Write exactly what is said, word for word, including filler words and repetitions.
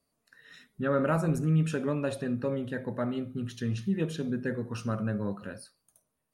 "Miałem razem z nimi przeglądać ten tomik jako pamiętnik szczęśliwie przebytego koszmarnego okresu."